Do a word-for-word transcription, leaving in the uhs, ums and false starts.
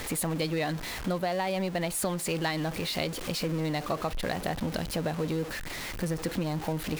hiszem, hogy egy olyan novellája, amiben egy szomszédlánynak és egy, és egy nőnek a kapcsolatát mutatja be, hogy ők közöttük milyen konfliktus